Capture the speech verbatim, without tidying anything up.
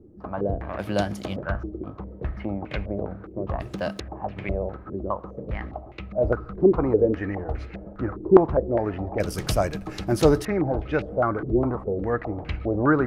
and I learned what I've learned at university to a real project that has real results at the end. As a company of engineers, you know, cool technologies get us excited. And so the team has just found it wonderful working with really